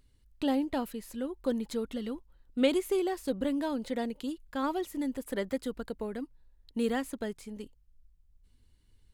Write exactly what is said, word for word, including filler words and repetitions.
Client ఆఫీసులో కొన్ని చోట్లలో మెరిసేలా శుభ్రంగా ఉంచడానికి కావలసినంత శ్రద్ధ చూపకపోవడం నిరాశపరిచింది.